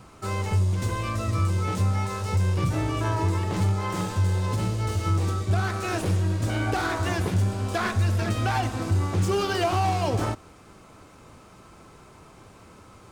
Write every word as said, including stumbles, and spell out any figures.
Darkness, darkness, darkness at night, truly home.